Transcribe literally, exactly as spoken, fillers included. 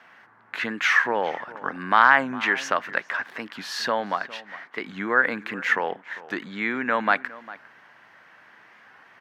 Control. Remind yourself of that. God, thank you so much that you are in control, that you know my